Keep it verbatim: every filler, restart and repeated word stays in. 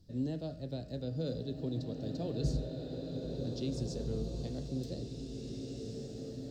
and never, ever, ever heard, according to what they told us, that Jesus ever came back from the dead.